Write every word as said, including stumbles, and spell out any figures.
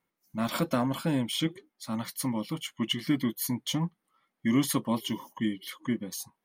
Нарахад амархан юм шиг санагдсан боловч бүжиглээд үзсэн чинь ерөөсөө болж өгөхгүй эвлэхгүй байсан.